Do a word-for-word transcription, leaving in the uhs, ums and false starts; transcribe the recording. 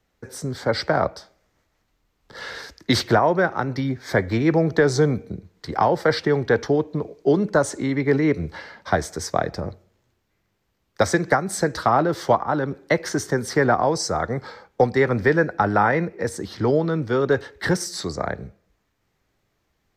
versperrt. Ich glaube an die Vergebung der Sünden, die Auferstehung der Toten und das ewige Leben, heißt es weiter. Das sind ganz zentrale, vor allem existenzielle Aussagen, um deren Willen allein es sich lohnen würde, Christ zu sein.